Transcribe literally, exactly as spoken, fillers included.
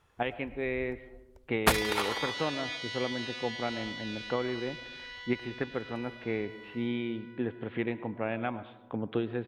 Hay gente que, o personas que solamente compran en, en Mercado Libre, y existen personas que sí les prefieren comprar en Amazon. Como tú dices,